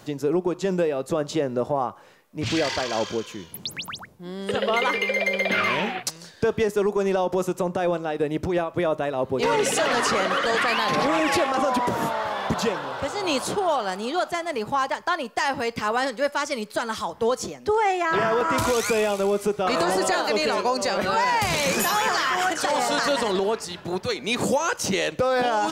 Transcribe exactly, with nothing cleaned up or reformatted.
金子，如果真的要赚钱的话，你不要带老婆去。嗯，怎么了？哎，特别是如果你老婆是从台湾来的，你不要不要带老婆去。因为剩的钱都在那里，因为钱马上就不见了。可是你错了，你如果在那里花掉，当你带回台湾，你就会发现你赚了好多钱。对呀。对啊，我听过这样的，我知道。你都是这样跟你老公讲的。对，当然。就是这种逻辑不对，你花钱。对啊。